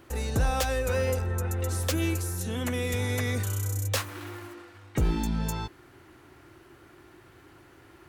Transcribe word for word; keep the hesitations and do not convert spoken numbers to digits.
Speaks to me.